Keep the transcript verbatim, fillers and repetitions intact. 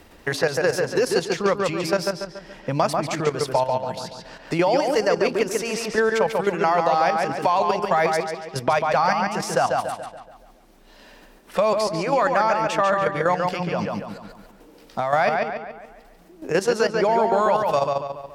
Here says this, if this is true of Jesus, it must be true of his followers. The only thing that we can see spiritual fruit in our lives and following Christ is by dying to self. Folks, you are not in charge of your own kingdom. All right? This isn't your world, folks.